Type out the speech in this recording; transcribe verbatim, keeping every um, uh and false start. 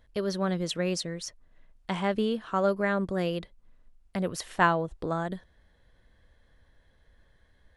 It was one of his razors, a heavy, hollow-ground blade, and it was foul with blood.